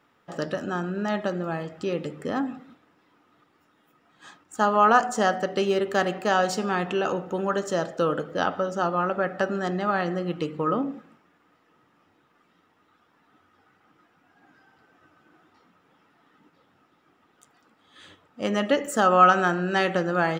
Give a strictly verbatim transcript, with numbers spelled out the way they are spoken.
ചേർത്തിട്ട് നന്നായിട്ടൊന്ന് വഴറ്റിയെടുക്കുക. സവാള ചേർത്തിട്ട് ഈ ഒരു കറിക്ക് ആവശ്യമായിട്ടുള്ള ഉപ്പും കൂടെ ചേർത്ത് കൊടുക്കുക. അപ്പോൾ സവാള പെട്ടെന്ന് തന്നെ വഴന്ന് കിട്ടിക്കോളും. എന്നിട്ട് സവാള നന്നായിട്ടൊന്ന് വഴ